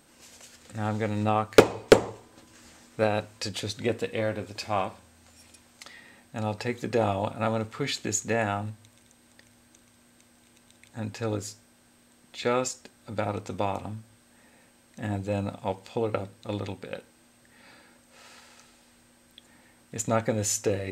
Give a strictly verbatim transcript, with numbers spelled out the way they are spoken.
Now I'm going to knock that to just get the air to the top. And I'll take the dowel and I'm going to push this down until it's just about at the bottom, and then I'll pull it up a little bit. It's not going to stay